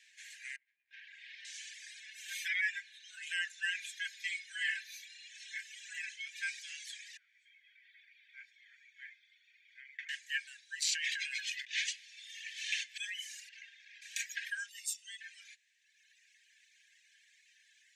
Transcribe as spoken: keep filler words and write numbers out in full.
fifteen grand. After around about ten thousand more. That's part of the way. Now we're going to end up reshaping our little carbon scraper.